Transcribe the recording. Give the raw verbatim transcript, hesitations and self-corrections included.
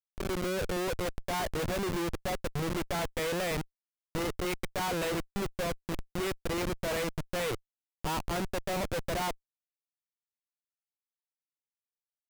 में ओ एकटा एहन युवकक भूमिका कयलनि जे एकटा लड़की सँ प्रिय प्रेम करैत छै आ अंततः ओकरा